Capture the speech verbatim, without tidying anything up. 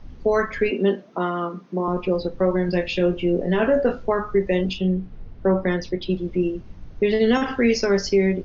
four treatment um, modules or programs I've showed you, and out of the four prevention programs for T D B, there's enough resource here to